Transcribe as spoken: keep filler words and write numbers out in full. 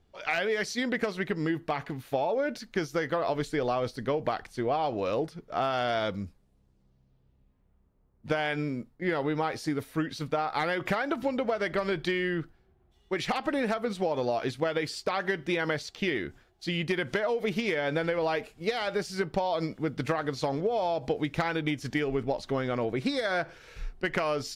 I assume because we can move back and forward, because they're going to obviously allow us to go back to our world. Um, then, you know, we might see the fruits of that. And I kind of wonder where they're going to do, which happened in Heavensward a lot, is where they staggered the M S Q. So you did a bit over here, and then they were like, yeah, this is important with the Dragonsong War, but we kind of need to deal with what's going on over here, because